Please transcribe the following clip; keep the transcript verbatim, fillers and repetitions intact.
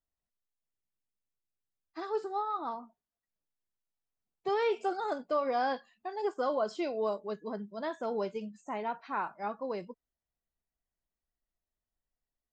啊？为什么？对，真的很多人。然后那个时候我去，我我我很我那时候我已经塞到怕，然后过后我也不